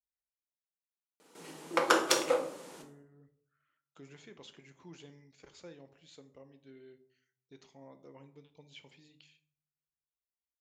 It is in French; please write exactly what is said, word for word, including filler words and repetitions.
que que je le fais parce que du coup, j'aime faire ça et en plus, ça me permet de d'être en d'avoir une bonne condition physique.